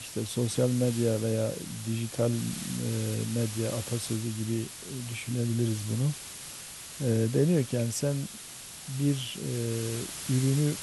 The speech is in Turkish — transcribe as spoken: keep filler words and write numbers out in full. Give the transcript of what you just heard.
işte sosyal medya veya dijital e, medya atasözü gibi düşünebiliriz bunu. E, deniyor ki yani sen bir e, ürünü